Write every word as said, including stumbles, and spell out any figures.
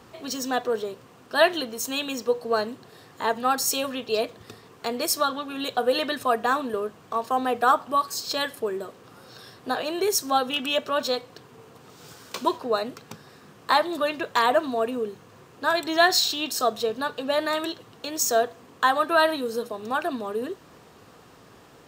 which is my project. Currently this name is book one. I have not saved it yet, and this workbook will be available for download from my Dropbox shared folder. Now in this V B A project book one, I am going to add a module. Now these are sheets object. Now when I will insert, I want to add a user form, not a module.